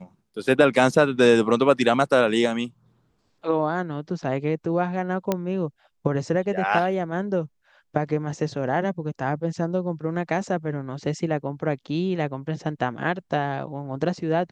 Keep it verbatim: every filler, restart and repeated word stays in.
Entonces te alcanza de, de pronto para tirarme hasta la liga a mí. Oh, ah, no, tú sabes que tú has ganado conmigo. Por eso era que te Ya. estaba llamando, para que me asesoraras, porque estaba pensando comprar una casa, pero no sé si la compro aquí, la compro en Santa Marta o en otra ciudad.